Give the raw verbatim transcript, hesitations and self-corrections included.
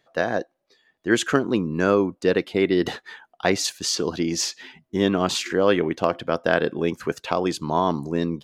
that there's currently no dedicated ICE facilities in Australia. We talked about that at length with Tali's mom, Lynn